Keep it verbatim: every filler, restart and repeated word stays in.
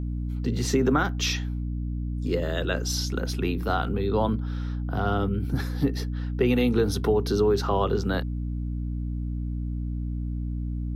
Did you see the match? Yeah, let's let's leave that and move on. Um, being an England supporter is always hard, isn't it?